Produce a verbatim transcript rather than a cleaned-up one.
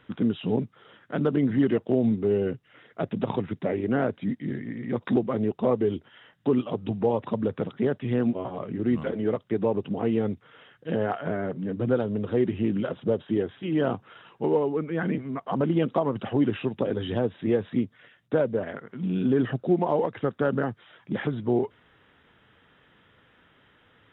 يلتمسون. أن بنغفير يقوم بالتدخل في التعيينات، يطلب أن يقابل كل الضباط قبل ترقيتهم، ويريد أن يرقي ضابط معين بدلا من غيره لأسباب سياسية. يعني عمليا قام بتحويل الشرطة إلى جهاز سياسي تابع للحكومة أو أكثر تابع لحزبه